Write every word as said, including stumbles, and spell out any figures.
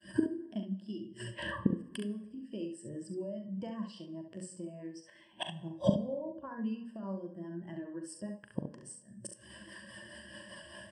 and Keith, with guilty faces, went dashing up the stairs, and the whole party followed them at a respectful distance.